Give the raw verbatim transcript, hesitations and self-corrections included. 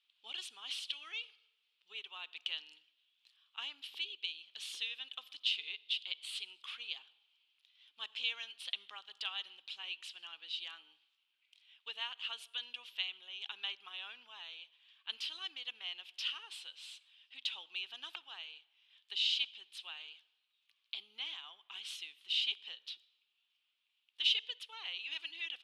What is my story? Where do I begin? I am Phoebe, a servant of the church at Cenchrea. My parents and brother died in the plagues when I was young. Without husband or family, I made my own way until I met a man of Tarsus who told me of another way, the shepherd's way. And now I serve the shepherd. The shepherd's way, you haven't heard of